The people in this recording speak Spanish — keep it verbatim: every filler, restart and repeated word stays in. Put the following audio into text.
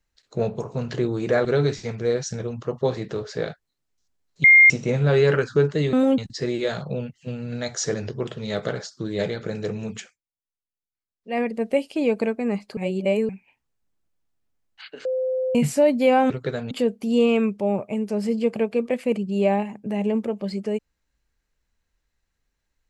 como por contribuir a algo. Creo que siempre debes tener un propósito, o sea, si tienes la vida resuelta, yo creo que sería un- una excelente oportunidad para estudiar y aprender mucho. La verdad es que yo creo que no estuve ahí. de- Eso lleva Creo que también, mucho tiempo, entonces yo creo que preferiría darle un propósito.